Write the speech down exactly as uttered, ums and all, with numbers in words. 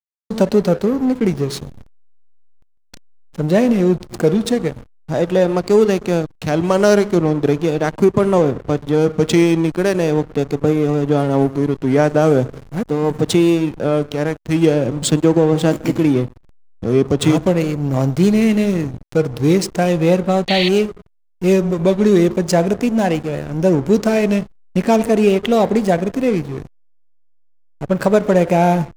થતું થતું નીકળી જશે. સમજાય ને? એવું કર્યું છે કે? હા, એટલે એમાં કેવું થાય કે ખ્યાલમાં ન રહે કે નોંધ રહી કે રાખવી પણ ન હોય, પછી નીકળે ને એ વખતે કે ભાઈ હવે જો આવું કર્યું તું યાદ આવે તો પછી ક્યારેક થઈ જાય, સંજોગો વસાત નીકળી જાય. એ પછી પણ એ નોંધીને એને પર દ્વેષ થાય, વેરભાવ થાય, એ એ બગડ્યું, એ પછી જાગૃતિ જ ના રહી કહેવાય. અંદર ઊભું થાય ને નિકાલ કરીએ એટલો આપણી જાગૃતિ રહેવી જોઈએ. આપણને ખબર પડે કે આ